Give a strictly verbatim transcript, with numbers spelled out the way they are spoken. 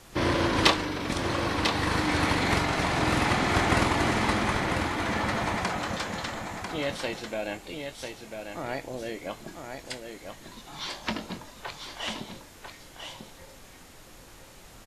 Yeah, I'd say it's about empty. Yeah, I'd say it's about empty. Alright, well there you go. Alright, well there you go.